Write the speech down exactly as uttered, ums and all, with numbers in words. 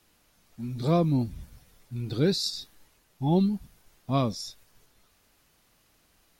An dra-mañ: an dres, amañ, azv.